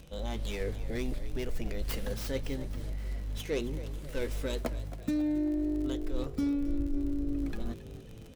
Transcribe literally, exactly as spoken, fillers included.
Add your ring middle finger to the second string, third fret, let go.